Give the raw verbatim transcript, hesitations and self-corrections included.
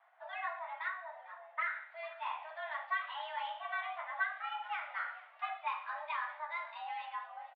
서둘러서를 다운로드 받는다. 둘째, 저절로서 에이오에이 테마를 찾아서 설치한다. 셋째, 언제 어디서든 에이오에이가 보고 싶은